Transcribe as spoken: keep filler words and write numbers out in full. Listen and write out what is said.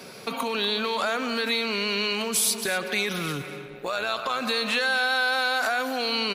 كل أمر مستقر ولقد جاءهم